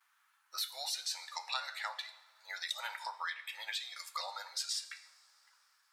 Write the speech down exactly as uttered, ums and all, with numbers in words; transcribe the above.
The school sits in Copiah County, near the unincorporated community of Gallman, Mississippi.